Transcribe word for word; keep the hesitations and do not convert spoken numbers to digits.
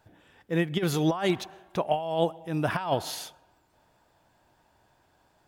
and it gives light to all in the house.